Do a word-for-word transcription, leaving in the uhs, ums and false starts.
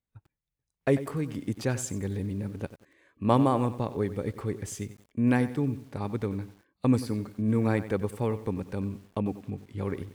ꯑꯩꯈꯣꯏꯒꯤ ꯏꯆꯥꯁꯤꯡꯒ ꯂꯩꯃꯤꯟꯅꯕꯗ ꯃꯃꯥ-ꯃꯄꯥ ꯑꯣꯏꯕ ꯑꯩꯈꯣꯏ ꯑꯁꯤ ꯅꯥꯏꯇꯣꯝ ꯇꯥꯕꯗꯧꯅ ꯑꯃꯁꯨꯡ ꯅꯨꯡꯉꯥꯏꯇꯕ ꯐꯥꯎꯔꯛꯄ ꯃꯇꯝ ꯑꯃꯨꯛ-ꯃꯨꯛ ꯌꯥꯎꯔꯛꯏ꯫